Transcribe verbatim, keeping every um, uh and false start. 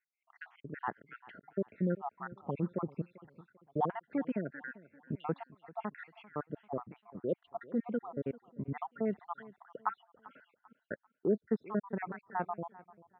to make claims for the one after the other, no time for taxation or before which estimated claims, no way of telling if this person ever traveled